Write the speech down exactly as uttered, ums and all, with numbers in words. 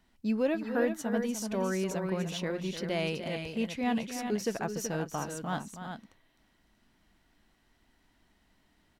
You would have you heard, heard some of these some stories I'm going to share with you today in a Patreon exclusive episode last month. month.